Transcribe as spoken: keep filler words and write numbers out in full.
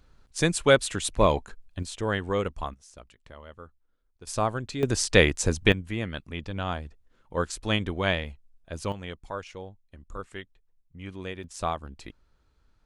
Since Webster spoke and Story wrote upon the subject, however, the sovereignty of the states has been vehemently denied, or explained away as only a partial, imperfect, mutilated sovereignty.